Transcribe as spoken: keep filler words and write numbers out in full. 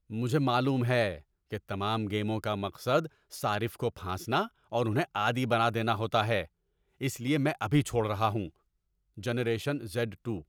مجھے معلوم ہے کہ تمام گیموں کا مقصد صارف کو پھانسنا اور انہیں عادی بنا دینا ہوتا ہے، اس لیے میں ابھی چھوڑ رہا ہوں۔ (Generation Z to)